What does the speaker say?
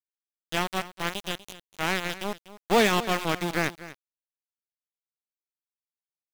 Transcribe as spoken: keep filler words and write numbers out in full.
यहाँ पर पानी जाने है वो यहाँ पर मौजूद है।